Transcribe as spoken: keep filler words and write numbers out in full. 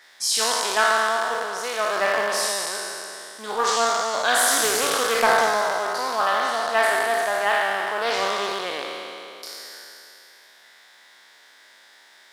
Sion est largement proposé lors de la commission. Nous rejoindrons ainsi les autres départements bretons dans la mise en place des classes d'A G A L dans nos collèges en Ille-et-Vilaine.